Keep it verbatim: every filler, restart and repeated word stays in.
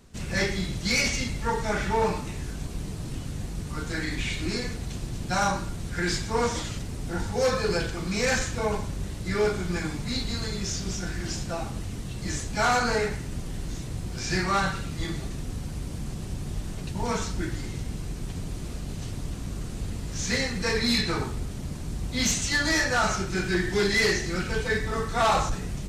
эти десять прокажених, которые шли, там Христос проходил это место, и вот они увидели Иисуса Христа и стали взывать к Нему. Господи, Сын Давидов, исцели нас от этой болезни, от этой проказы.